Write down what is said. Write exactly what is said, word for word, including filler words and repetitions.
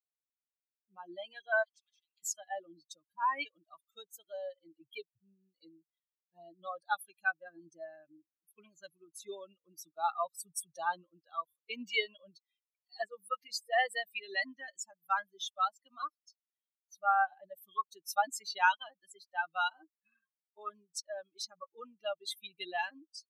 mal längere, zum Beispiel in Israel und die Türkei und auch kürzere in Ägypten, in äh, Nordafrika während der ähm, Frühlingsrevolution und sogar auch Südsudan und auch Indien und also wirklich sehr, sehr viele Länder. Es hat wahnsinnig Spaß gemacht. Es war eine verrückte zwanzig Jahre, dass ich da war und ähm, ich habe unglaublich viel gelernt